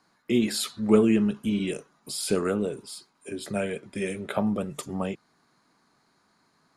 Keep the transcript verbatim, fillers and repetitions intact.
Ace William E. Cerulles is now the incumbent Mike.